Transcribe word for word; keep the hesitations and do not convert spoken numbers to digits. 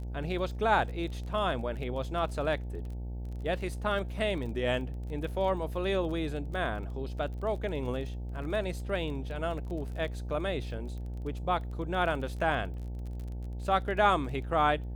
and he was glad each time when he was not selected. Yet his time came in the end, in the form of a little weazened man who spat broken English and many strange and uncouth exclamations which Buck could not understand. "Sacre dam," he cried,